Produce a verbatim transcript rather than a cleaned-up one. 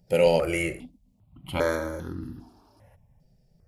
però lì, cioè,